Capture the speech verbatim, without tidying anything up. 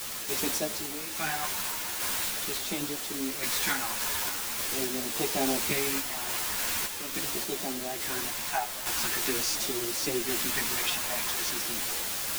If it's set to WAV file, just change it to external. And then click on OK. Don't forget to click on the icon at the top next to this to save your configuration back to the system.